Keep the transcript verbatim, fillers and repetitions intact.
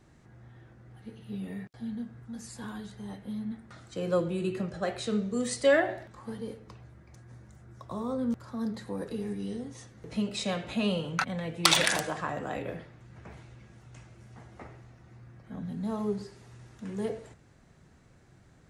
Put it here. Kind of massage that in. J Lo Beauty Complexion Booster. Put it all in contour areas. Pink champagne, and I'd use it as a highlighter. On the nose, the lip.